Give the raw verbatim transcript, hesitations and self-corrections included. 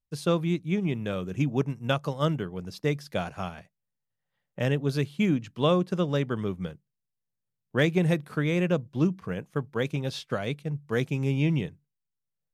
the Soviet Union know that he wouldn't knuckle under when the stakes got high. And it was a huge blow to the labor movement. Reagan had created a blueprint for breaking a strike and breaking a union.